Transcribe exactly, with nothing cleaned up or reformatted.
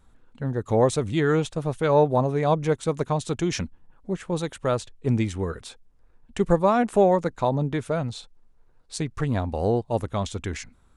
during a course of years to fulfill one of the objects of the Constitution, which was expressed in these words, "To provide for the common defense." See Preamble of the Constitution.